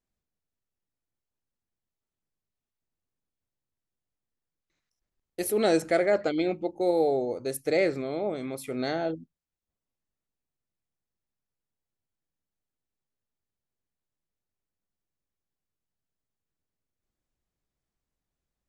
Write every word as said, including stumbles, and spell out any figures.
Es una descarga también un poco de estrés, ¿no? Emocional.